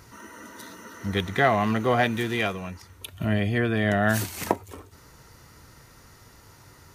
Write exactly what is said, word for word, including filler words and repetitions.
I'm good to go. I'm going to go ahead and do the other ones. Alright, here they are.